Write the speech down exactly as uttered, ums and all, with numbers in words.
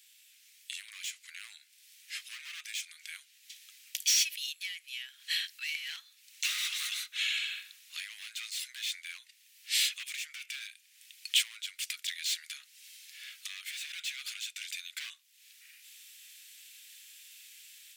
이혼하셨군요. 얼마나 되셨는데요? 십이 년이요. 왜요? 아, 이거 완전 선배신데요. 앞으로 힘들 때 조언 좀 부탁드리겠습니다. 아, 회사 일은 제가 가르쳐 드릴 테니까.